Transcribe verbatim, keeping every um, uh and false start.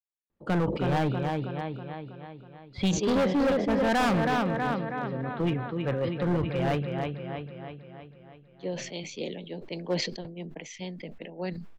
lo que hay, hay, hay, hay. Si tú decides exagerar, es tuyo, pero esto es lo que hay, hay, hay, hay. Yo sé, cielo, yo tengo eso también presente, pero bueno,